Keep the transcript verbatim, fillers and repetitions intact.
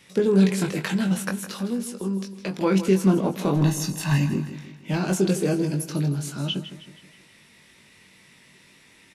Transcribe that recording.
Bildung hat gesagt, er kann da was ganz Tolles und er bräuchte jetzt mal ein Opfer, um das zu zeigen. Ja, also das wäre eine ganz tolle Massage.